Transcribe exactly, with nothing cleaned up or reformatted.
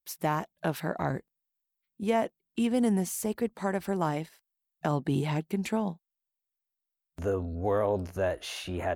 eclipse that of her art. Yet, even in this sacred part of her life, L B had control. The world that she had